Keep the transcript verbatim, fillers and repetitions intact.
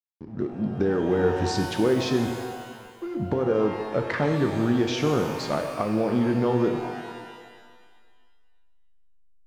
They're aware of the situation, but a, a kind of reassurance. I, I want you to know that